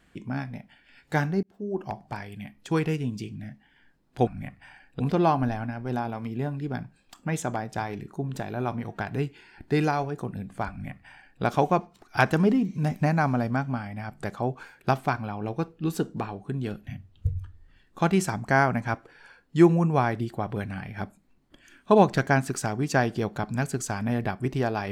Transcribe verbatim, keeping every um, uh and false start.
มากเนี่ยการได้พูดออกไปเนี่ยช่วยได้จริงๆนะผมเนี่ยผมทดลองมาแล้วนะเวลาเรามีเรื่องที่มันไม่สบายใจหรือกุ้มใจแล้วเรามีโอกาสได้ได้เล่าให้คนอื่นฟังเนี่ยแล้วเขาก็อาจจะไม่ได้แนะนำอะไรมากมายนะครับแต่เขารับฟังเราเราก็รู้สึกเบาขึ้นเยอะนะข้อที่สามสิบเก้านะครับยุ่งวุ่นวายดีกว่าเบื่อหน่ายครับเขาบอกจากการศึกษาวิจัยเกี่ยวกับนักศึกษาในระดับวิทยาลัย